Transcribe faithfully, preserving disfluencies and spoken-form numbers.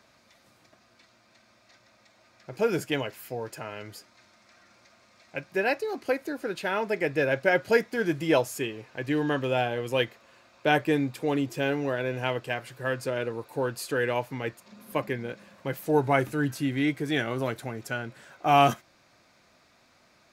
I played this game like four times. I, did I do a playthrough for the channel? I don't think I did. I, I played through the D L C. I do remember that. It was like back in twenty ten where I didn't have a capture card, so I had to record straight off of my fucking my four by three T V because, you know, it was only twenty ten. Uh,